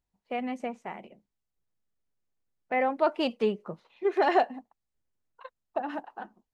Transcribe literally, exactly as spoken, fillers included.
si es necesario, pero un poquitico.